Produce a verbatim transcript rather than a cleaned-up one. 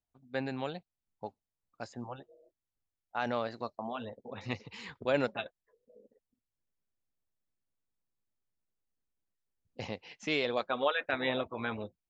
¿Venden mole? ¿O hacen mole? Ah, no, es guacamole. Bueno, tal. Sí, el guacamole también lo comemos.